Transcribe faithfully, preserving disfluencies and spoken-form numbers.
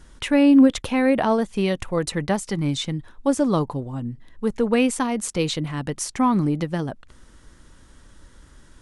train which carried Alethea towards her destination was a local one, with the wayside station habit strongly developed.